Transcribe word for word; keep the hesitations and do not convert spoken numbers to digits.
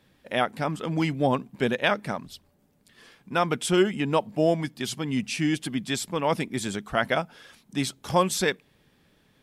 outcomes, and we want better outcomes. Number two, you're not born with discipline, you choose to be disciplined. I think this is a cracker. This concept